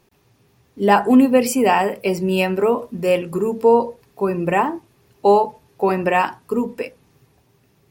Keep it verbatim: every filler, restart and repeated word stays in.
La universidad es miembro del Grupo Coimbra o Coimbra Gruppe.